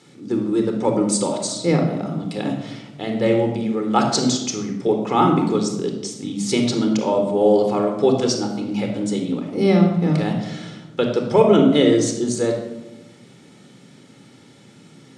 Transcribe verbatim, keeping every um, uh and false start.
the, where the problem starts. Yeah. yeah. Okay. And they will be reluctant to report crime because it's the sentiment of, well, if I report this, nothing happens anyway. Yeah. yeah. Okay. But the problem is, is that